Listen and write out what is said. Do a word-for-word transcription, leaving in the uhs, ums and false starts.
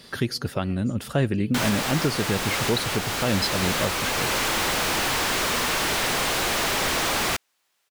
Kriegsgefangenen und Freiwilligen eine antisowjetische russische Befreiungsarmee aufgestellt.